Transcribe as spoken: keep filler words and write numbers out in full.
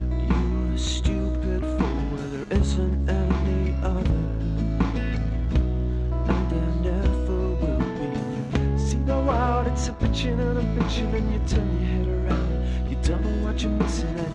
You're a stupid fool where there isn't any other, and there never will be. See the world, it's a bitchin' and a bitchin', and you turn your head around. You don't know what you're missing.